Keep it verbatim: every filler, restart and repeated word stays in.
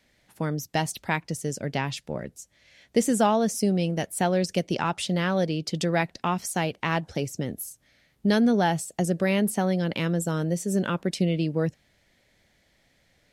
platforms, best practices, or dashboards. This is all assuming that sellers get the optionality to direct off-site ad placements. Nonetheless, as a brand selling on Amazon, this is an opportunity worth